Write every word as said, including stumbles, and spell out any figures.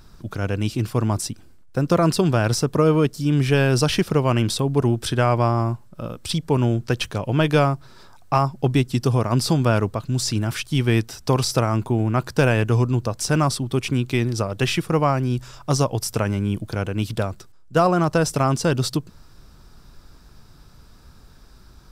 ukradených informací. Tento ransomware se projevuje tím, že zašifrovaným souboru přidává e, příponu .omega a oběti toho ransomwareu pak musí navštívit Tor stránku, na které je dohodnuta cena s útočníky za dešifrování a za odstranění ukradených dat. Dále na té stránce je dostupný